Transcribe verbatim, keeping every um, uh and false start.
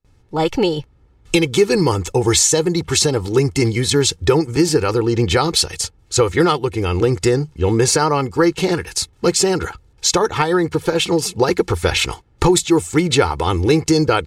Like me. In a given month, over seventy percent of LinkedIn users don't visit other leading job sites. So if you're not looking on LinkedIn, you'll miss out on great candidates like Sandra. Start hiring professionals like a professional. Post your free job on linkedin dot